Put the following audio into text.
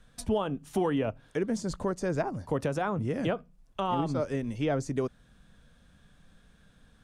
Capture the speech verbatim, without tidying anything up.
Next one for you. It'd have been since Cortez Allen. Cortez Allen. Yeah. Yep. Um, and, saw, and he obviously did.